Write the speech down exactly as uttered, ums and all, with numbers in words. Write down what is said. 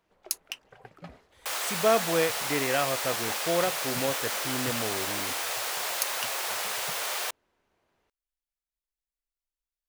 Zimbabwe ndĩrĩ ĩrahota gwĩkũra kuma ũteti-inĩ mũũru.